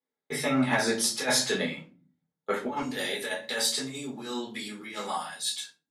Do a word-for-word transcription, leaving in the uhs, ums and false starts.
Everything has its destiny, but one day that destiny will be realized.